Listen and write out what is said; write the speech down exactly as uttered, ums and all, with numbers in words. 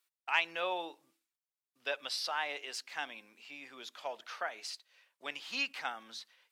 I know that Messiah is coming, he who is called Christ. When he comes,